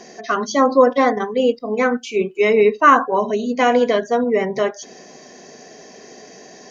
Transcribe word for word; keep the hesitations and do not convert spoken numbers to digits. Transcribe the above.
长效作战能力同样取决于法国和意大利的增援的